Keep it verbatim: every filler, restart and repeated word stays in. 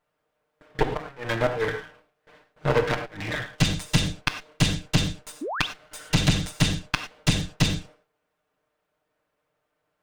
in another, another pattern here.